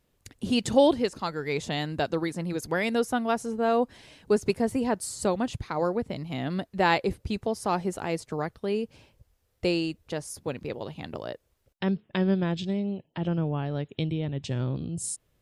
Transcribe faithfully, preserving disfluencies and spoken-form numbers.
He told his congregation that the reason he was wearing those sunglasses, though, was because he had so much power within him that if people saw his eyes directly, they just wouldn't be able to handle it. I'm I'm imagining, I don't know why, like Indiana Jones